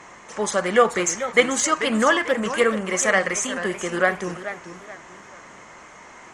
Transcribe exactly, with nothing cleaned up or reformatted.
La esposa de López denunció que no le permitieron ingresar al recinto y que durante un